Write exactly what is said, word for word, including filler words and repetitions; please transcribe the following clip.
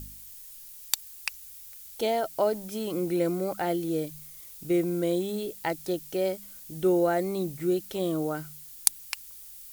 Ke odi nglemu alie be meyi akeke doa ni djue kenwa.